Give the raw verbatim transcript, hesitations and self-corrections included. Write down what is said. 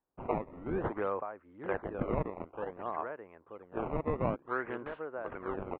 years ago, five years ago, shredding and putting it. There's never that urgent, never that